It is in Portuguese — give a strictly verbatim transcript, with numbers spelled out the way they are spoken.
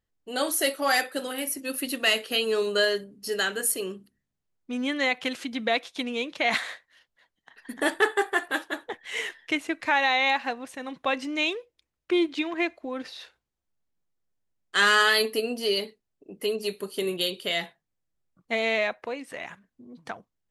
Não sei qual é, porque eu não recebi o feedback ainda de nada assim. Menina, é aquele feedback que ninguém quer. Porque se o cara erra, você não pode nem pedir um recurso. Ah, entendi. Entendi porque ninguém quer. É, pois é. Então.